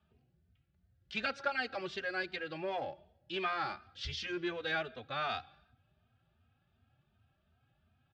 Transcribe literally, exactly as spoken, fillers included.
気がつかないかもしれないけれども、今、歯周病であるとか、